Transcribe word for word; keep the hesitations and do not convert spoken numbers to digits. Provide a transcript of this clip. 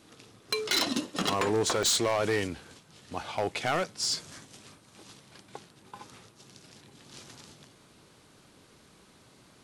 I will also slide in my whole carrots.